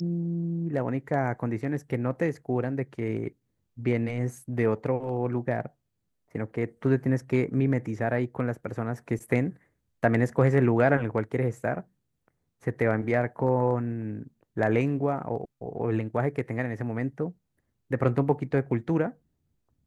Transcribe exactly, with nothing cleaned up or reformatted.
Y la única condición es que no te descubran de que vienes de otro lugar, sino que tú te tienes que mimetizar ahí con las personas que estén. También escoges el lugar en el cual quieres estar. Se te va a enviar con la lengua o, o el lenguaje que tengan en ese momento. De pronto un poquito de cultura